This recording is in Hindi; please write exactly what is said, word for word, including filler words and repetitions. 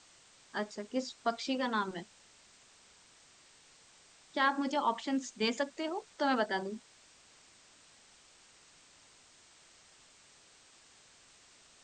अच्छा, किस पक्षी का नाम है? क्या आप मुझे ऑप्शंस दे सकते हो तो मैं बता दूं?